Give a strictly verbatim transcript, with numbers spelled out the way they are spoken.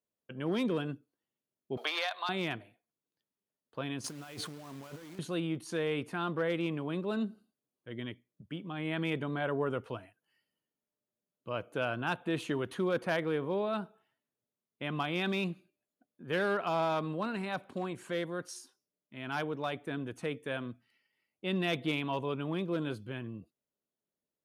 But New England will be at Miami, playing in some nice warm weather. Usually you'd say Tom Brady in New England, they're going to beat Miami, it don't matter where they're playing. But uh, not this year with Tua Tagovailoa and Miami. They're um, one and a half point favorites, and I would like them to take them in that game, although New England has been